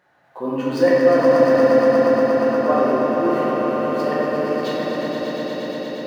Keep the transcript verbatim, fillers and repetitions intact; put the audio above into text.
Con Giuseppe Giuseppe dice